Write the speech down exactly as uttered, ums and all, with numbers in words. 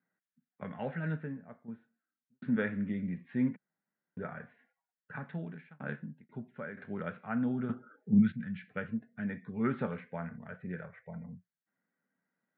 Beim Aufladen des Akkus müssen wir hingegen die Zink als Kathode schalten, die Kupferelektrode als Anode und müssen entsprechend eine größere Spannung als die Leerlaufspannung.